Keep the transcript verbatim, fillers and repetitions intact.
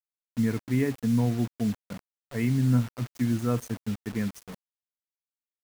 мероприятие нового пункта, а именно активизация конференции.